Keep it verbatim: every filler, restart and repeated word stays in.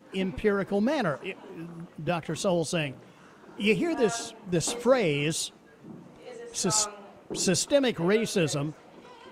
empirical manner. It, Doctor Sowell saying, you hear this this phrase, sy- systemic racism,